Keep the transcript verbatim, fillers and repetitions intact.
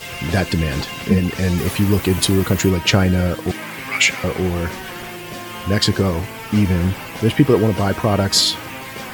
that demand. And, and if you look into a country like China or Russia or Mexico even, there's people that want to buy products